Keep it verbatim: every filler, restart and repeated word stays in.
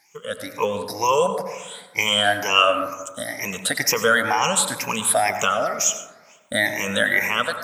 at the Old Globe, and um, and the tickets are very modest. They're twenty-five dollars, and, and there you have it.